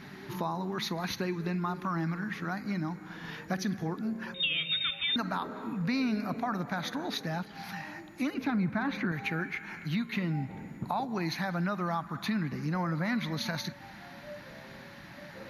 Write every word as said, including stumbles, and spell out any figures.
follower, so I stay within my parameters, right? You know, that's important. About being a part of the pastoral staff, anytime you pastor a church, you can always have another opportunity. You know, an evangelist has to